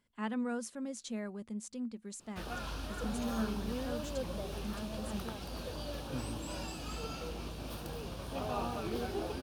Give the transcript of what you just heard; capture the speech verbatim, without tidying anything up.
Adam rose from his chair with instinctive respect as Mister Irwin approached him and took his hand.